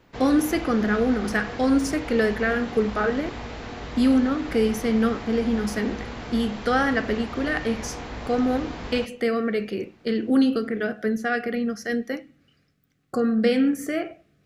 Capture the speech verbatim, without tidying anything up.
once contra uno, o sea, once que lo declaran culpable y uno que dice no, él es inocente. Y toda la película es como este hombre, que el único que lo pensaba que era inocente, convence